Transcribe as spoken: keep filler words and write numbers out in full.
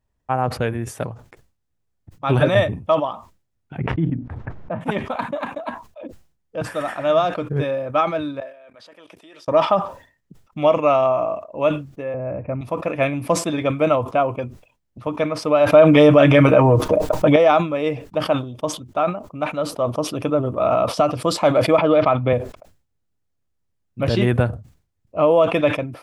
العب صيادين السمك. مع الله البنات يبارك. طبعا. اكيد. ايوه. يا اسطى لا، انا بقى كنت بعمل مشاكل كتير صراحه. مره واد كان مفكر، كان المفصل اللي جنبنا وبتاع وكده، مفكر نفسه بقى فاهم، جاي بقى جامد قوي وبتاع، فجاي يا عم ايه، دخل الفصل بتاعنا. كنا احنا يا اسطى الفصل كده بيبقى في ساعه الفسحه يبقى في واحد واقف على الباب. ده ليه ماشي. ده؟ هو كده كان